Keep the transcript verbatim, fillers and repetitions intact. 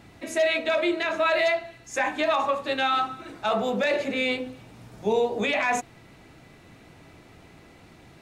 سرک دابین نخواره سحکه آخفتنا ابو بکری بو وی